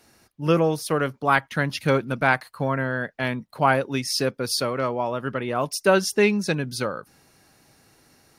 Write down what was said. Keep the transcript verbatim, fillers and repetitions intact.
little sort of black trench coat in the back corner and quietly sip a soda while everybody else does things and observe.